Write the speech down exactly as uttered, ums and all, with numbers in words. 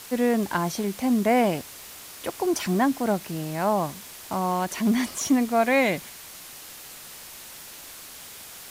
들은 아실 텐데 조금 장난꾸러기예요. 어, 장난치는 거를